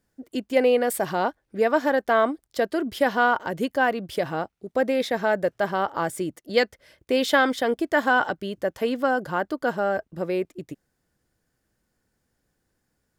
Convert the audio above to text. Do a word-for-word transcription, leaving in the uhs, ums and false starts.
इत्यनेन सह व्यवहरतां चतुर्भ्यः अधिकारिभ्यः उपदेशः दत्तः आसीत् यत् तेषां शङ्कितः अपि तथैव घातुकः भवेत् इति।